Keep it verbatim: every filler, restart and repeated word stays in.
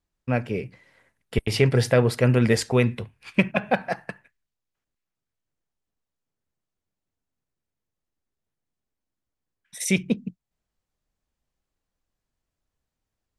persona que, que siempre está buscando el descuento. Sí,